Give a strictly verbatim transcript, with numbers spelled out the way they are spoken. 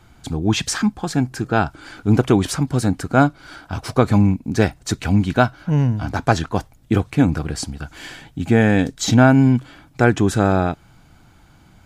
오십삼 퍼센트가 응답자 오십삼 퍼센트가 아, 국가 경제 즉 경기가 음. 아, 나빠질 것 이렇게 응답을 했습니다. 이게 지난달 조사